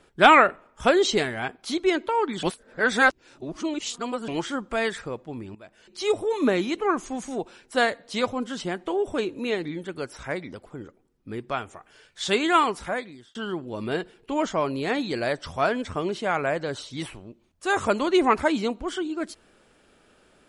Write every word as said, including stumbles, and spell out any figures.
然而很显然，即便道理是而是无声，那么总是掰扯不明白。几乎每一对夫妇在结婚之前都会面临这个彩礼的困扰。没办法，谁让彩礼是我们多少年以来传承下来的习俗，在很多地方它已经不是一个